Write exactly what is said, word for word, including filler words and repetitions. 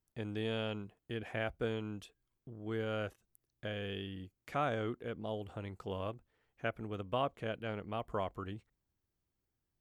And then it happened with a coyote at my old hunting club, happened with a bobcat down at my property.